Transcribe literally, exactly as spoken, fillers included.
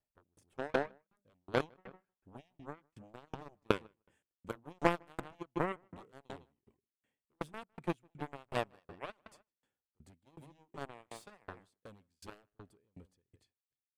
Toy and later we grew to know a little bit that we might not be a burden to any of you. It was not because we do not have the right, but to give you and ourselves an example to imitate.